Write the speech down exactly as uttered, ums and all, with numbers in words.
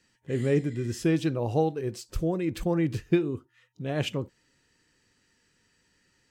They made the decision to hold its twenty twenty-two national